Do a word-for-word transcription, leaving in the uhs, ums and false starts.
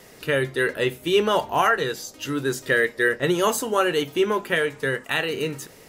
character, a female artist drew this character, and he also wanted a female character added into